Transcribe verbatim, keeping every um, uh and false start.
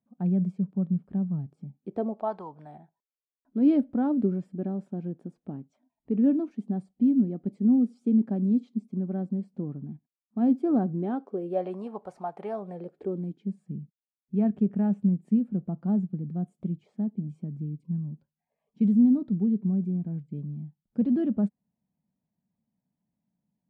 а я до сих пор не в кровати и тому подобное. Но я и вправду уже собиралась ложиться спать. Перевернувшись на спину, я потянулась всеми конечностями в разные стороны. Мое тело обмякло, и я лениво посмотрела на электронные часы. Яркие красные цифры показывали двадцать три часа пятьдесят девять минут. Через минуту будет мой день рождения. В коридоре пос...